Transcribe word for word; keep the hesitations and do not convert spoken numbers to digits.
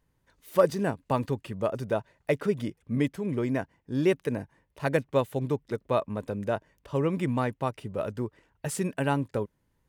ꯐꯖꯅ ꯄꯥꯡꯊꯣꯛꯈꯤꯕ ꯑꯗꯨꯗ ꯑꯩꯈꯣꯏꯒꯤ ꯃꯤꯊꯨꯡꯂꯣꯏꯅ ꯂꯦꯞꯇꯅ ꯊꯥꯒꯠꯄ ꯐꯣꯡꯗꯣꯛꯂꯛꯄ ꯃꯇꯝꯗ ꯊꯧꯔꯝꯒꯤ ꯃꯥꯏ ꯄꯥꯛꯈꯤꯕ ꯑꯗꯨ ꯑꯁꯤꯟ-ꯑꯔꯥꯡ ꯇꯧ